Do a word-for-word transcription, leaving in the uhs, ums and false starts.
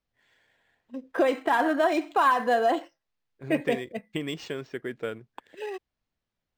Coitada da ripada, né? Não tem nem, tem nem chance, coitado.